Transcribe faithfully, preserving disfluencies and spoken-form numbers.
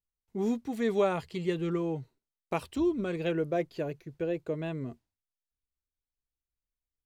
Vous pouvez voir qu'il y a de l'eau partout, malgré le bac qui récupérait quand même